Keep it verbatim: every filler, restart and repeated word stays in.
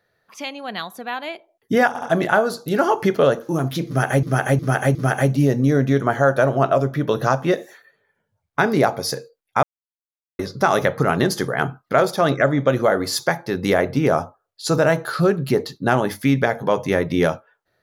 to anyone else about it? Yeah, I mean, I was, you know how people are like, "Ooh, I'm keeping my my my my idea near and dear to my heart. I don't want other people to copy it." I'm the opposite. I, it's not like I put it on Instagram, but I was telling everybody who I respected the idea so that I could get not only feedback about the idea,